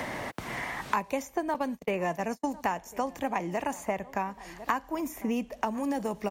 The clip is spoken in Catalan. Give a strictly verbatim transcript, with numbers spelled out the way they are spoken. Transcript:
Aquesta nova entrega de resultats del treball de recerca ha coincidit amb una doble